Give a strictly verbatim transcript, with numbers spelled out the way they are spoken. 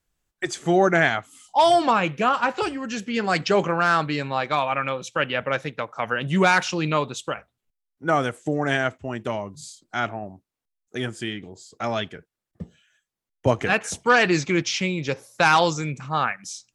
It's four and a half. Oh my God. I thought you were just being like joking around, being like, oh, I don't know the spread yet, but I think they'll cover. And you actually know the spread. No, they're four and a half point dogs at home against the Eagles. I like it. Bucket. That spread is going to change a thousand times.